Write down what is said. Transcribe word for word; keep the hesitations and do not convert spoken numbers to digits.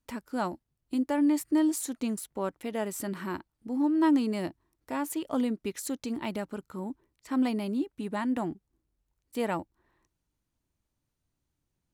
थाखोआव, international shooting spurt फेडारेशनहा बुहुमनाङैनो गासै Olympic shooting आयदाफोरखौ सामलायनायनि बिबान दं, जेराव